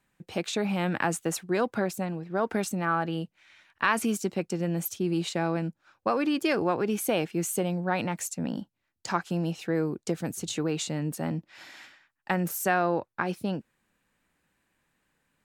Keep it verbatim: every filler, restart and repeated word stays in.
picture him as this real person with real personality as he's depicted in this T V show. And what would he do? What would he say if he was sitting right next to me, talking me through different situations? And and so I think